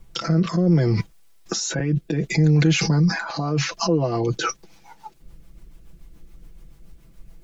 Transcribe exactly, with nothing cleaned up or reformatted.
"An omen," said the Englishman half aloud.